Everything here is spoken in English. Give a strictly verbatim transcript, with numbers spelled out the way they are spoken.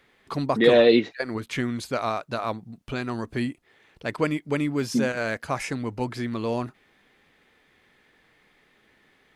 come back yeah, again with tunes that are that are playing on repeat. Like when he when he was uh, clashing with Bugsy Malone.